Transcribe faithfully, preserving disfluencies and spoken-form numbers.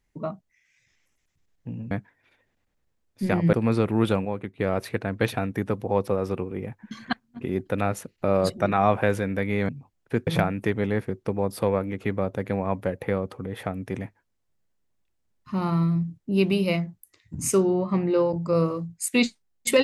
होगा। मैं यहाँ पे हम्म। तो मैं ज़रूर जाऊंगा, क्योंकि आज के टाइम पे शांति तो बहुत ज़्यादा ज़रूरी है। कि इतना स- अ, जी। तनाव है ज़िंदगी में, फिर शांति मिले, फिर तो बहुत सौभाग्य की बात है कि वहाँ आप बैठे और थोड़ी शांति लें। हाँ, ये भी है। सो हम लोग स्पिरिचुअल